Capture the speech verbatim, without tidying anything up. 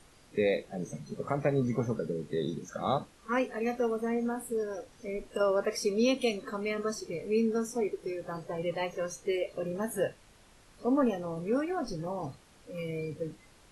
で、アリさん、ちょっと簡単に自己紹介いただいていいですか？はい、ありがとうございます。えっと、私、三重県亀山市でウィンドソイルという団体で代表しております。主にあの、乳幼児の、えーと、